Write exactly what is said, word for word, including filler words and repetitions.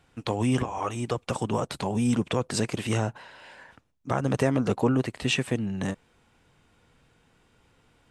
طويلة عريضة، بتاخد وقت طويل وبتقعد تذاكر فيها. بعد ما تعمل ده كله تكتشف ان